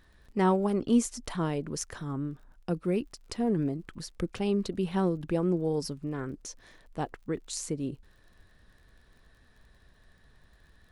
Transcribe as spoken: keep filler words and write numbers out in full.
Now when Eastertide was come, a great tournament was proclaimed to be held beyond the walls of Nantes, that rich city.